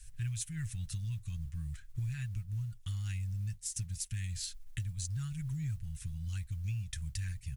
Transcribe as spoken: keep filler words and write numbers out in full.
and it was fearful to look on the brute, who had but one eye in the midst of his face, and it was not agreeable for the like of me to attack him.